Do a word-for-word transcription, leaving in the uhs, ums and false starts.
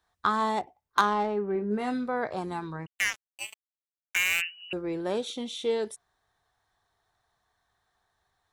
I I remember and I'm re- the relationships